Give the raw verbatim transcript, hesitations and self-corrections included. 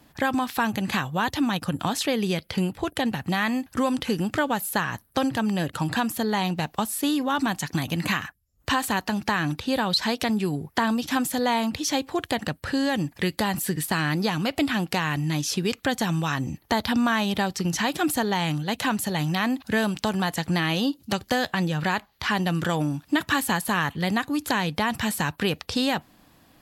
เรามาฟังกันค่ะว่าทำไมคนออสเตรเลียถึงพูดกันแบบนั้นรวมถึงประวัติศาสตร์ต้นกำเนิดของคำแสแลงแบบออสซี่ว่ามาจากไหนกันค่ะภาษาต่างๆที่เราใช้กันอยู่ต่างมีคำแสแลงที่ใช้พูดกันกับเพื่อนหรือการสื่อสารอย่างไม่เป็นทางการในชีวิตประจำวันแต่ทำไมเราจึงใช้คำแสลงและคำแสลงนั้นเริ่มต้นมาจากไหนดร.อัญญรัตน์ ทานดำรงนักภาษาศาสตร์และนักวิจัยด้านภาษาเปรียบเทียบ